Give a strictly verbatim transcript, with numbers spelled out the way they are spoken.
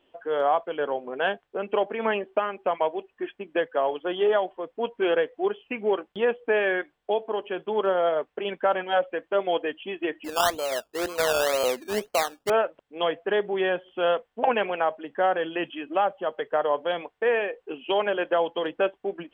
apele române. Într-o primă instanță am avut câștig de cauză, ei au făcut recurs. Sigur, este o procedură prin care noi așteptăm o decizie finală în instanță. Noi trebuie să punem în aplicare legislația pe care o avem pe zonele de autorități publice